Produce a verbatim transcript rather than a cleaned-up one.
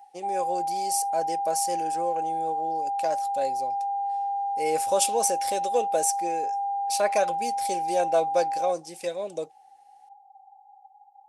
Numéro dix a dépassé le joueur numéro quatre par exemple. Et franchement, c'est très drôle parce que chaque arbitre, il vient d'un background différent. Donc,